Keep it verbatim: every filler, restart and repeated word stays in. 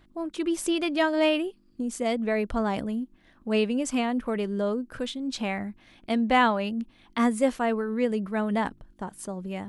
"Won't you be seated, young lady?" he said very politely, waving his hand toward a low cushioned chair and bowing as if I were really grown up, thought Sylvia.